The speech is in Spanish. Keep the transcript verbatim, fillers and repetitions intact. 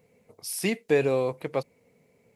Sí, pero ¿qué pasó?